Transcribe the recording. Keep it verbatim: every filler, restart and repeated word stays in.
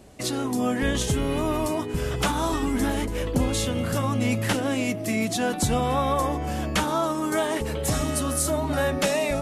我认输 Alright 陌生后你可以低着头